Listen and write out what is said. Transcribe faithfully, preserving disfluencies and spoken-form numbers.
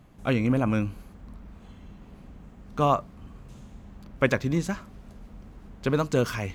เอาอย่างนี้ไหมล่ะมึงก็ไปจากที่นี่ซะจะไม่ต้องเจอใคร